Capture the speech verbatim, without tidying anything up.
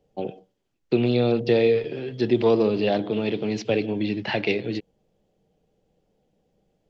আর তুমিও যে যদি বলো যে আর কোনো এরকম ইন্সপায়ারিং মুভি যদি থাকে ওই যে